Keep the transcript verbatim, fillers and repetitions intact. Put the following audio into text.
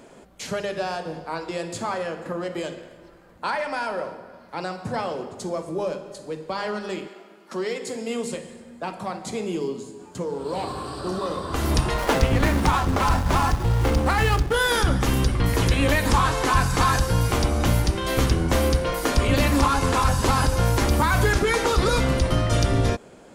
Trinidad, and the entire Caribbean. I am Arrow, and I'm proud to have worked with Byron Lee, creating music that continues to rock the world. Feeling hot, hot, hot. How you feel? Feeling hot, hot, hot. Feeling hot, hot, hot. Party people, look.